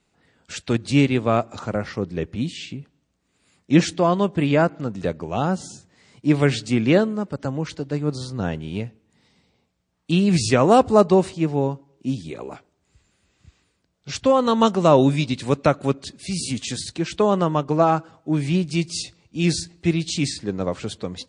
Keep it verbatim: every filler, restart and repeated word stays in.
что дерево хорошо для пищи, и что оно приятно для глаз, и вожделенно, потому что дает знание, и взяла плодов его и ела». Что она могла увидеть вот так вот физически? Что она могла увидеть из перечисленного в шестом стихе?